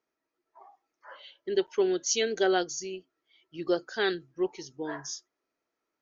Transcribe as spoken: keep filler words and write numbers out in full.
In the Promethean galaxy, Yuga Khan broke his bonds.